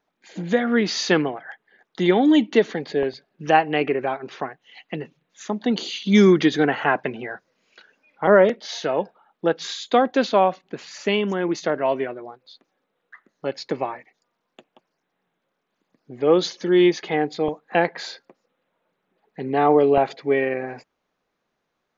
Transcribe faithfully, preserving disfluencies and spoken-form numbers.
very similar. The only difference is that negative out in front. And something huge is going to happen here. All right, so let's start this off the same way we started all the other ones. Let's divide. Those threes cancel, x, and now we're left with